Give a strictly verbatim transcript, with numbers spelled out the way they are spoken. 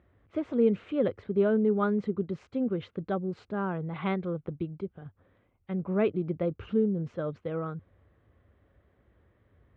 Cecily and Felix were the only ones who could distinguish the double star in the handle of the Big Dipper, and greatly did they plume themselves thereon.